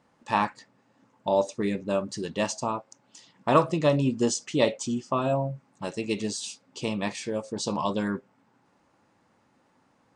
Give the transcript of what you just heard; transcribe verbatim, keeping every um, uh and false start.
pack all three of them to the desktop. I don't think I need this P I T file. I think it just came extra for some other